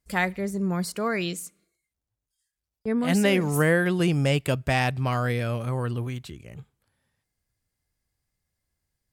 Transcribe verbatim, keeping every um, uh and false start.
characters in more stories. Hear more and stories. They rarely make a bad Mario or Luigi game.